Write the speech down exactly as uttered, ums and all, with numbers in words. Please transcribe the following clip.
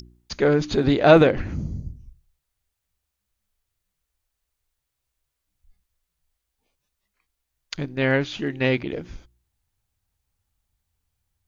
This goes to the other. And there's your negative.